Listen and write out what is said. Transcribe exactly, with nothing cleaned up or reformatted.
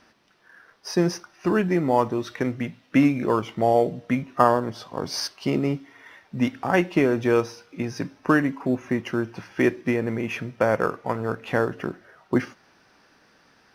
Since three D models can be big or small, big arms or skinny, the I K Adjust is a pretty cool feature to fit the animation better on your character with